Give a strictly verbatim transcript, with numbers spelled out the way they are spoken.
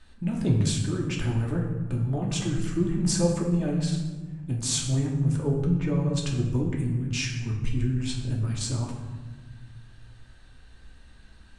Nothing discouraged, however, the monster threw himself from the ice and swam with open jaws to the boat in which were Peters and myself.